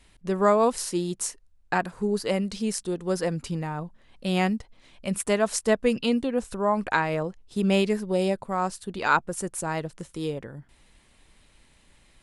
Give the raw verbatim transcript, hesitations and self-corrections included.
The row of seats at whose end he stood was empty now, and, instead of stepping into the thronged aisle, he made his way across to the opposite side of the theater.